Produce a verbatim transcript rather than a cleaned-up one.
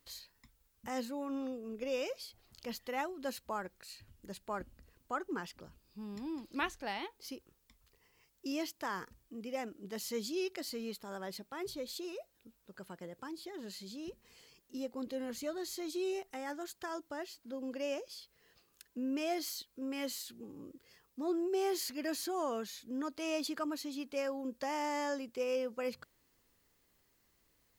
és un greix que es treu dels porcs, del porc, porc mascle. Mm, mascle, eh? Sí. I està, direm, de sagí, que sagí està davall la panxa, així, el que fa aquella panxa és el sagí, i a continuació del sagí hi ha dos talpes d'un greix més, més, molt més grassós. No té, així com a sagí té un tel i té... Pareix...